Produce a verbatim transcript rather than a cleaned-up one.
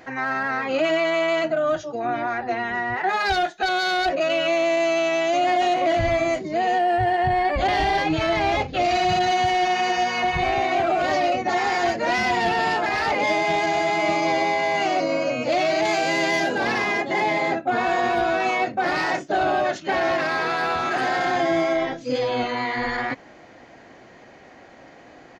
Знає дружко, дорожко геть, яке ой да говори, злате поет пастушка вся.